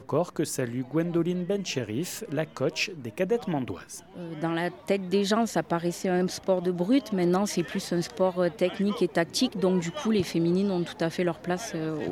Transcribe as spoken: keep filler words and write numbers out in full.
Encore que salue Gwendoline Bencherif, la coach des cadettes mandoises. Dans la tête des gens, ça paraissait un sport de brut. Maintenant, c'est plus un sport technique et tactique. Donc, du coup, les féminines ont tout à fait leur place